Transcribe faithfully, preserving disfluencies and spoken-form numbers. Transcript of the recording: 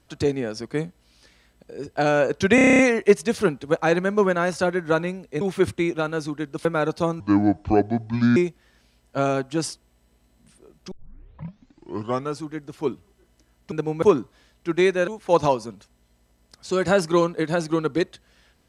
to ten years, okay? Uh, today, it's different. I remember when I started running, in two hundred fifty runners who did the marathon, there were probably uh, just two runners who did the full. In the moment, full. Today, there are four thousand. So it has grown, it has grown a bit.